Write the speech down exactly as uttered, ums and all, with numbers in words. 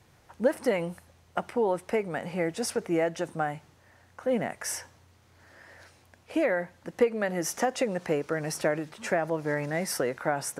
lifting a pool of pigment here just with the edge of my Kleenex. Here, the pigment is touching the paper and has started to travel very nicely across the